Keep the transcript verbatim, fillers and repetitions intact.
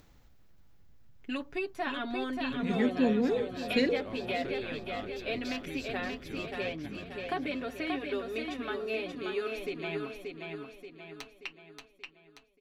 Lupita Amonde Ella Pijari en Mexica Kenya kabendo seyudo mich mang'eny e yor sinema.